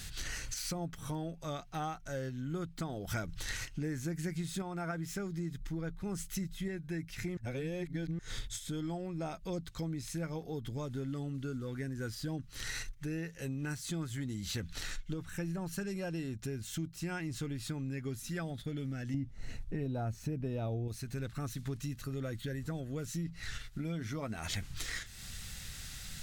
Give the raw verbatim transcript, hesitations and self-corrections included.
s'en prend à l'OTAN. Les exécutions en Arabie Saoudite pourraient constituer des crimes réels selon la haute commissaire aux droits de l'homme de l'Organisation des Nations Unies. Le président sénégalais soutient une solution négociée entre le Mali et la C E D E A O. C'était les principaux titres de l'actualité. En voici le journal.